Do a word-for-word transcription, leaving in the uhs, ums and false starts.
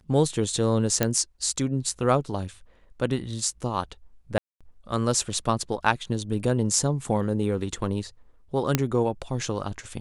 Most are still, in a sense, students throughout life, but it is thought that, unless responsible action is begun in some form in the early twenties, will undergo a partial atrophy.